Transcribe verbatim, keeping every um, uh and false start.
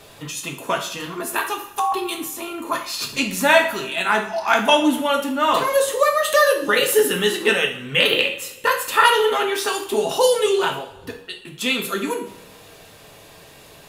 Interesting question. Thomas, that's a fucking insane question. Exactly, and I've, I've always wanted to know. Thomas, whoever started racism isn't going to admit it. That's tattling on yourself to a whole new level. D- James, are you in...